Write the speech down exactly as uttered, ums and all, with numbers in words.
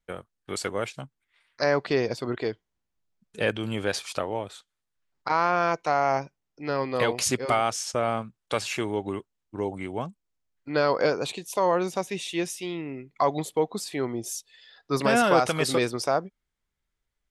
Você gosta? É o quê? É sobre o quê? É do universo Star Wars. Ah, tá. Não, É o que não. se Eu passa. Tu assistiu Rogue, Rogue One? não, eu acho que de Star Wars eu só assisti assim alguns poucos filmes dos É, mais não, eu também clássicos sou. mesmo, sabe?